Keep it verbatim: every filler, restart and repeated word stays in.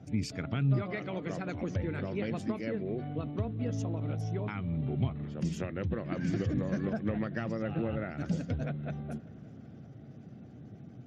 discrepant, jo crec que el que s'ha de qüestionar aquí és la pròpia, la pròpia celebració. Amb humor. Em sona, però no, no, no, no m'acaba de quadrar.